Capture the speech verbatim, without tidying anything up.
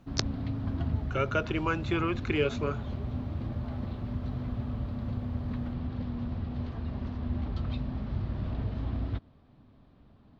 Как отремонтировать кресло?